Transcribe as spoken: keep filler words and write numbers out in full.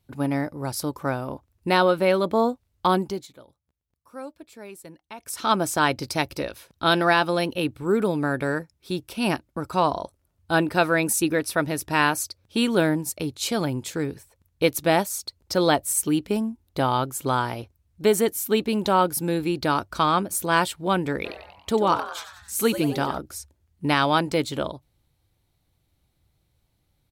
winner Russell Crowe. Now available on digital. Crowe portrays an ex-homicide detective unraveling a brutal murder he can't recall. Uncovering secrets from his past, he learns a chilling truth. It's best to let sleeping dogs lie. Visit sleepingdogsmovie.com slash Wondery to watch Sleeping Dogs, now on digital.